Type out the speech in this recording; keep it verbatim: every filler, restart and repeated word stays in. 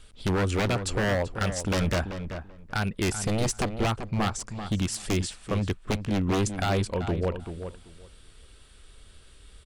He was rather tall and slender, and a sinister black mask hid his face from the quickly raised eyes of the warder.